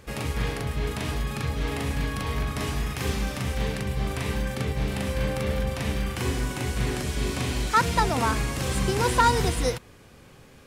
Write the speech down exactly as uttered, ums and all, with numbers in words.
勝ったのはスピノサウルス。